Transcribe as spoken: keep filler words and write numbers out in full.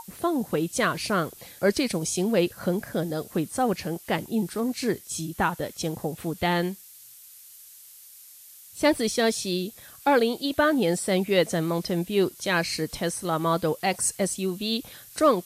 放回架上，而这种行为很可能会造成感应装置极大的监控负担。下次消息，二零一八年三月在 Mountain View 驾驶 Tesla Model X S U V 撞